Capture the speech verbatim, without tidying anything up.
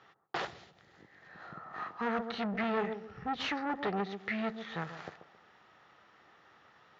А вот тебе ничего-то не спится.